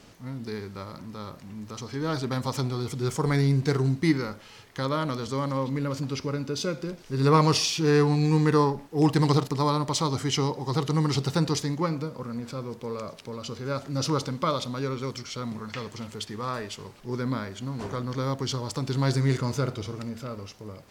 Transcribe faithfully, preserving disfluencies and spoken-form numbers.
de, da, da, da sociedade, se ven facendo de, de forma ininterrumpida cada ano, desde o ano mil novecentos cuarenta e sete. Levamos eh, un número, o último concerto do ano pasado fixo o concerto número setecentos cincuenta, organizado pola, pola sociedade nas súas tempadas, a maiores de outros que se han organizado pois, en festivais ou, ou demais, non? O cal nos leva pois, a bastantes máis de mil concertos organizados pola,